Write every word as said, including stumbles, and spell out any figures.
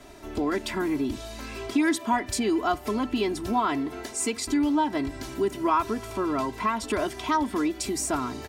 for eternity. Here's part two of Philippians one, six through eleven with Robert Furrow, pastor of Calvary, Tucson.